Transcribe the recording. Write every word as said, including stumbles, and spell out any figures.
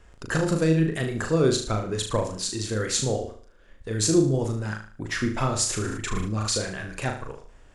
The cultivated and enclosed part of this province is very small. There is little more than that which we pass through between Luksan and the capital.